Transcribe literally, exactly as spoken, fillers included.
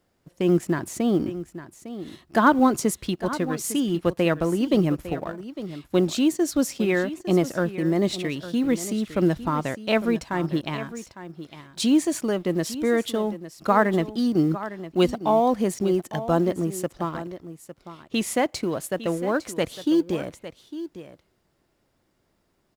Things not seen. Things not seen. God wants his people God to receive people what they are believing him for. Him when for. Jesus was here Jesus in his earthly ministry, his earthly he received ministry, from the Father every time he asked. Jesus lived in the Jesus spiritual in the Garden of Eden Garden of with Eden, all his needs all abundantly, his needs supplied. abundantly supplied. He said to us that he the works that he did, that he did